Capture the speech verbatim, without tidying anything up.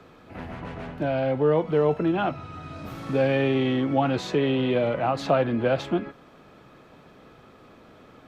Uh, we're, they're opening up. They want to see uh, outside investment.